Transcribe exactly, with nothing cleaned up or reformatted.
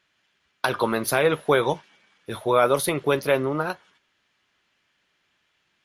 Al comenzar el juego, el jugador se encuentra en una